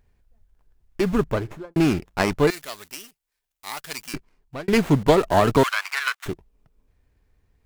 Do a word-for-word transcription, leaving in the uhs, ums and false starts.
ఇప్పుడు పరీక్షలన్నీ అయిపోయాయి కాబట్టి ఆఖరికి మళ్ళీ ఫుట్బాల్ ఆడుకోవడానికి వెళ్ళొచ్చు.